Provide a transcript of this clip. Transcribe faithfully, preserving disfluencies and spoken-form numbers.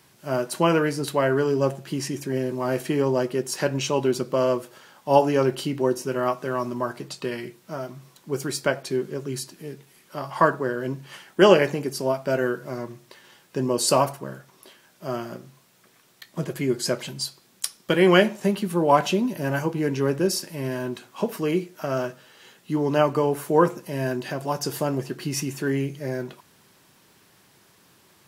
Uh, it's one of the reasons why I really love the P C three and why I feel like it's head and shoulders above all the other keyboards that are out there on the market today, um, with respect to at least it, uh, hardware. And really, I think it's a lot better um, than most software, uh, with a few exceptions. But anyway, thank you for watching, and I hope you enjoyed this, and hopefully uh, you will now go forth and have lots of fun with your P C three and